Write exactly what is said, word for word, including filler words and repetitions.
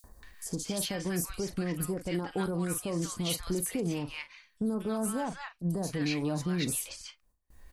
Сейчас огонь вспыхнул где-то на уровне солнечного сплетения, но глаза даже не увлажнились.